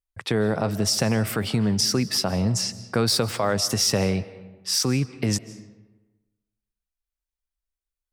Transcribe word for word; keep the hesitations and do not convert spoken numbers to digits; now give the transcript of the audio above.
director of the Center for Human Sleep Science, goes so far as to say, sleep is